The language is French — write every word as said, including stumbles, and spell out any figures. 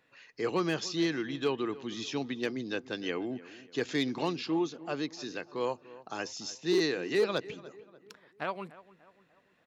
et remercier le leader de l'opposition, Binyamin Netanyahou, qui a fait une grande chose avec ces accords, a insisté Yair Lapid. Alors on